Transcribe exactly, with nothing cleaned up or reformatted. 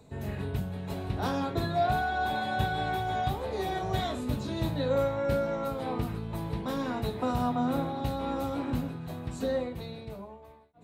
I belong in West Virginia. Mighty mama, take me.